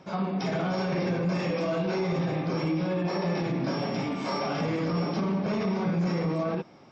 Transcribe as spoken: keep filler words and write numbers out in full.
हम प्यार करने वाले हैं कोई